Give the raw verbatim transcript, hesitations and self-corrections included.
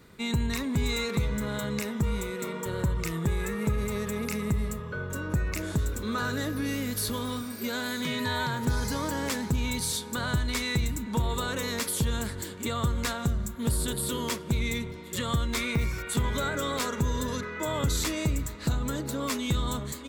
نمیری نه نمیری نه نمیری من بی تو یعنی نه نداره هیچ معنی باورت چه یا نه مثل تو هیچ جانی تو قرار بود باشی همه دنیا